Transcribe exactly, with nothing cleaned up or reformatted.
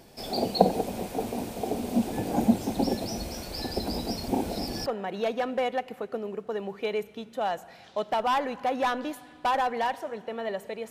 Con María Yamberla, que fue con un grupo de mujeres quichuas, Otavalo y Cayambis, para hablar sobre el tema de las ferias